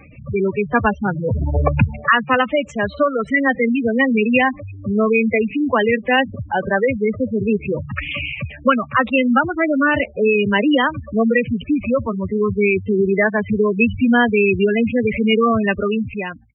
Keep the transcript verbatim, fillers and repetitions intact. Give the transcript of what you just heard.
de lo que está pasando. Hasta la fecha solo se han atendido en Almería noventa y cinco alertas a través de este servicio. Bueno, a quien vamos a llamar eh, María, nombre ficticio, por motivos de seguridad, ha sido víctima de violencia de género en la provincia